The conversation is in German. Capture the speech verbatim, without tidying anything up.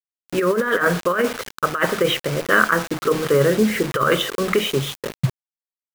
Viola Landvoigt arbeitete später als Diplom-Lehrerin für Deutsch und Geschichte.